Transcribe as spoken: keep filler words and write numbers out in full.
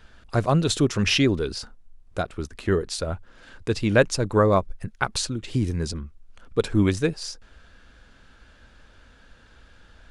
I've understood from Shielders, that was the curate, sir, that he lets her grow up in absolute heathenism. But who is this?